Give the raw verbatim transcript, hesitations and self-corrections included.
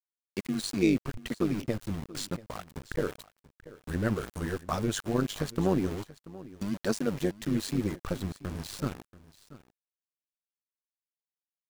If you see a particularly handsome snuff-box in Paris, remember, for your father sworn's testimonials, he doesn't object to receive a present from his son.